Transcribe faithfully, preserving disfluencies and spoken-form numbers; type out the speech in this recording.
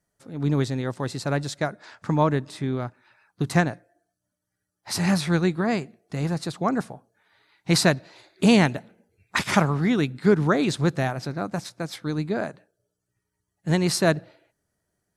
we knew he was in the Air Force. He said, I just got promoted to uh, lieutenant. I said, that's really great, Dave. That's just wonderful. He said, and I got a really good raise with that. I said, oh, that's, that's really good. And then he said,